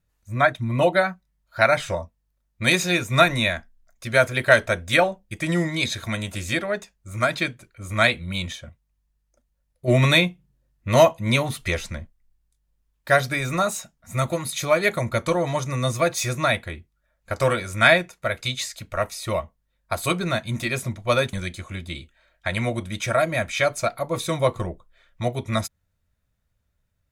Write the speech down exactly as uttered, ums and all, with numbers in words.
Знать много – хорошо. Но если знания тебя отвлекают от дел, и ты не умеешь их монетизировать, значит, знай меньше. Умный, но не успешный. Каждый из нас знаком с человеком, которого можно назвать всезнайкой, который знает практически про все. Особенно интересно попадать на таких людей. Они могут вечерами общаться обо всем вокруг, могут нас